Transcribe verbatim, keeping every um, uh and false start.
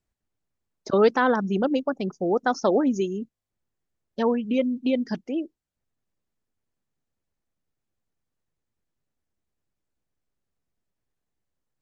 Trời ơi, tao làm gì mất mỹ quan thành phố, tao xấu hay gì? Eo ơi, điên điên thật ý.